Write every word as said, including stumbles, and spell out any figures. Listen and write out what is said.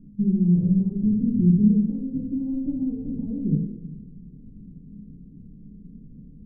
You know, it might be confusing at first, but you also might surprise you.